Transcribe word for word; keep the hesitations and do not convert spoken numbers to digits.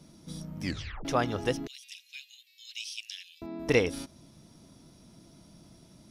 Ocho años después del juego original. tres.